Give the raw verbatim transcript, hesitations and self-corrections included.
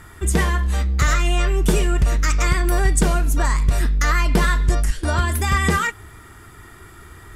Tough, I am cute, I am adorbs, but I got the claws that are